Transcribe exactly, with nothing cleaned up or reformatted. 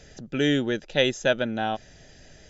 Blue with K seven now.